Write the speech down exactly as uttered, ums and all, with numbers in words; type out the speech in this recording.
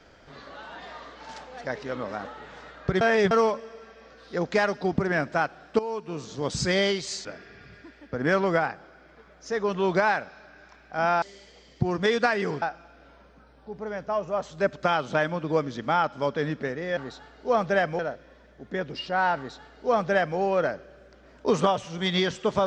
Vou ficar aqui ao meu lado. Primeiro, eu quero cumprimentar todos vocês, em primeiro lugar. Segundo lugar, ah, por meio da Hilda, cumprimentar os nossos deputados, Raimundo Gomes de Mato, Valtenir Pereira, o André Moura, o Pedro Chaves, o André Moura, os nossos ministros, estou falando